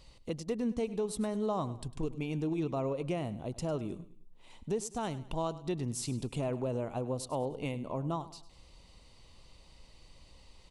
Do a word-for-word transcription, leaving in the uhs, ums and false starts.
It didn't take those men long to put me in the wheelbarrow again, I tell you. This time Pod didn't seem to care whether I was all in or not.